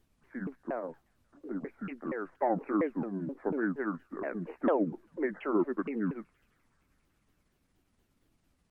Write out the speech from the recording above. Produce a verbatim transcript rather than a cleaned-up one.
Their sponsorism for leaders and still make sure that it is